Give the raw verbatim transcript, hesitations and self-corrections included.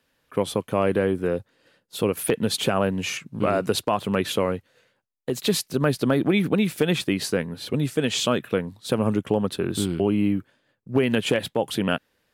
across Hokkaido, the sort of fitness challenge, mm. uh, the Spartan race, sorry. It's just the most amazing. When you, when you finish these things, when you finish cycling seven hundred kilometers, mm. or you win a chess boxing match,